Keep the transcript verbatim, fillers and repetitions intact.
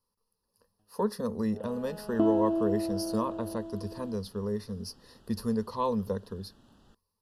Fortunately, elementary row operations do not affect the dependence relations between the column vectors.